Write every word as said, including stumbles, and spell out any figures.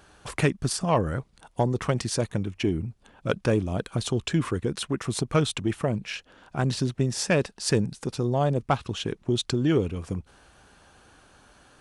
Off Cape Passaro, on the twenty-second of June, at daylight, I saw two frigates which were supposed to be French, and it has been said since that a line of battleship was to leeward of them.